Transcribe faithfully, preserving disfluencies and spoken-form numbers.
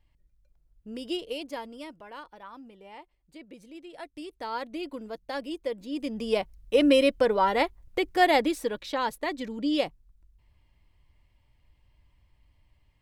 मिगी एह् जान्नियै बड़ा अराम मिलेआ ऐ जे बिजली दी हट्टी तार दी गुणवत्ता गी तरजीह् दिंदी ऐ। एह् मेरे परोआरै ते घरै दी सुरक्षा आस्तै जरूरी ऐ।